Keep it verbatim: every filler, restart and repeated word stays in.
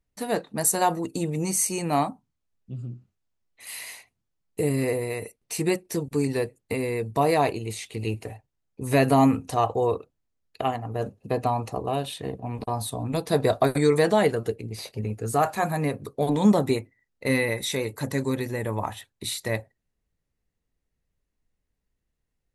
Evet, mesela bu İbn Sina Hı hı. e, Tibet tıbbıyla e, bayağı ilişkiliydi. Vedanta o aynen Ve- Vedantalar şey ondan sonra tabii Ayurveda'yla da ilişkiliydi. Zaten hani onun da bir e, şey kategorileri var. İşte